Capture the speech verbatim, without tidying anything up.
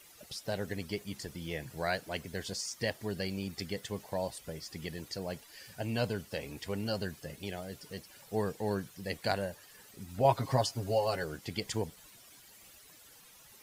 that are going to get you to the end, right? Like, there's a step where they need to get to a crawl space to get into, like, another thing, to another thing, you know, it's, it's or, or they've got to walk across the water to get to a